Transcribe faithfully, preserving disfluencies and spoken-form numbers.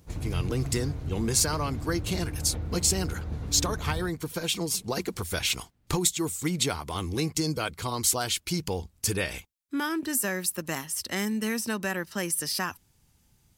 Looking on LinkedIn, you'll miss out on great candidates like Sandra. Start hiring professionals like a professional. Post your free job on linkedin dot com slash people today. Mom deserves the best, and there's no better place to shop.